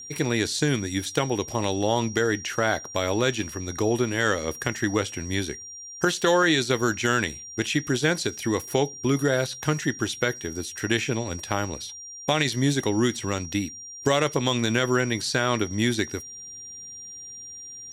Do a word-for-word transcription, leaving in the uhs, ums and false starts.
mistakenly assume that you've stumbled upon a long-buried track by a legend from the golden era of country western music. Her story is of her journey, but she presents it through a folk bluegrass country perspective that's traditional and timeless. Bonnie's musical roots run deep. Brought up among the never-ending sound of music that